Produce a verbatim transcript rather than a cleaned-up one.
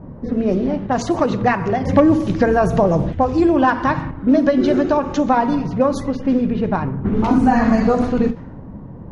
Sumienie, ta suchość w gardle, spojówki, które nas bolą. Po ilu latach my będziemy to odczuwali w związku z tymi wyziewami? Mam znajomego, który